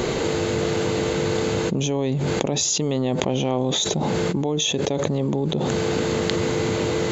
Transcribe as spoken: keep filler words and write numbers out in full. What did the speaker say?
Джой, прости меня, пожалуйста, больше так не буду.